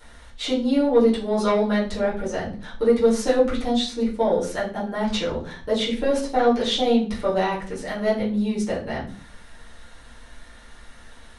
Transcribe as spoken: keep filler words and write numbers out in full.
She knew what it was all meant to represent, but it was so pretentiously false and unnatural that she first felt ashamed for the actors and then amused at them.